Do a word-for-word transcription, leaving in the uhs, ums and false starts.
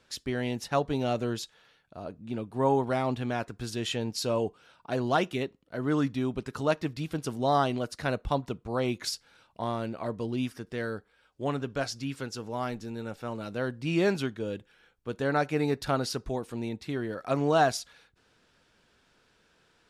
experience, helping others, uh, you know, grow around him at the position. So I like it. I really do. But the collective defensive line, let's kind of pump the brakes on our belief that they're one of the best defensive lines in the N F L now. Their D Ns are good, but they're not getting a ton of support from the interior unless